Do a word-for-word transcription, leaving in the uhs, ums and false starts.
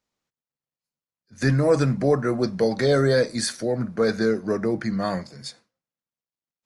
The northern border with Bulgaria is formed by the Rhodope Mountains.